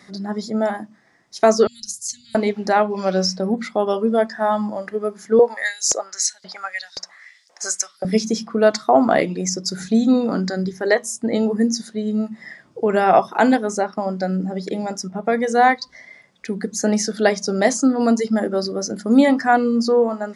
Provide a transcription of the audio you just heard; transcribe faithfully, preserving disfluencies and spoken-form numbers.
Dann habe ich immer ich war so immer das Zimmer neben da, wo immer das der Hubschrauber rüberkam und rüber geflogen ist. Und das habe ich immer gedacht, das ist doch ein richtig cooler Traum eigentlich, so zu fliegen und dann die Verletzten irgendwo hinzufliegen oder auch andere Sachen. Und dann habe ich irgendwann zum Papa gesagt, du, gibt's da nicht so vielleicht so Messen, wo man sich mal über sowas informieren kann und so. Und dann